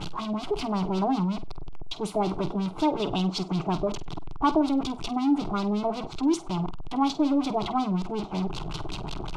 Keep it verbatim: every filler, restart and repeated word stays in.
I want to come out alone, she said, looking slightly anxious and troubled. Papa wrote his commands upon me over Tuesday, and I should read it at home with you.